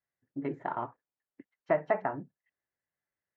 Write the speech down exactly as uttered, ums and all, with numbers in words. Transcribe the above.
Thấy sợ. Chắc chắc chắn.